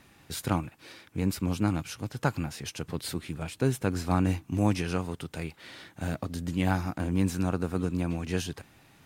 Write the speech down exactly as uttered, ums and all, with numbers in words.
strony. Więc można na przykład tak nas jeszcze podsłuchiwać. To jest tak zwany młodzieżowo tutaj od dnia Międzynarodowego Dnia Młodzieży